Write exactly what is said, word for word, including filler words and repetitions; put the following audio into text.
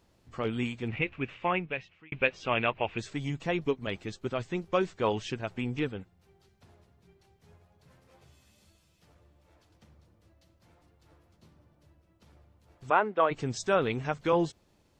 Pro League and hit with fine best free bet sign-up offers for U K bookmakers, but I think both goals should have been given. Van Dijk and Sterling have goals.